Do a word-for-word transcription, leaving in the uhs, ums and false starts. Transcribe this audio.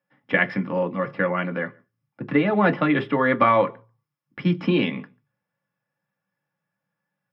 Jacksonville, North Carolina there. But today I want to tell you a story about PTing.